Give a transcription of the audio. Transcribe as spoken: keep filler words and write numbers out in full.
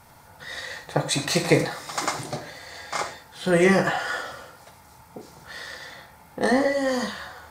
It's actually kicking. So yeah, uh,